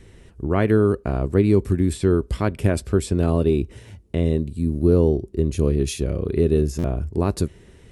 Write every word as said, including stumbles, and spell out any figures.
writer, uh, radio producer, podcast personality, and you will enjoy his show. It is uh, lots of